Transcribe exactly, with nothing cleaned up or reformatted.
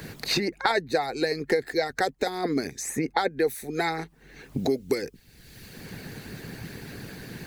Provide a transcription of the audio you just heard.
Tsi adza le ŋkekea katã me si aɖe fu na gogbe.